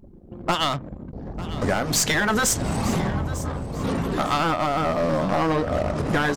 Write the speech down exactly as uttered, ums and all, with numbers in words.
Uh-uh. Uh-uh. Okay, I'm scared of this. Uh, uh, uh, I don't know, uh, guys.